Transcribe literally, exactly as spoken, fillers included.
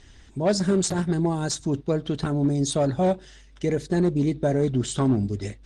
باز هم سهم ما از فوتبال تو تمام این سالها گرفتن بلیت برای دوستامون بوده.